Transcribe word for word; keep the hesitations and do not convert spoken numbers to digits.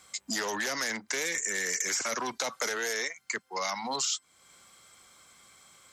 Y obviamente eh, esa ruta prevé que podamos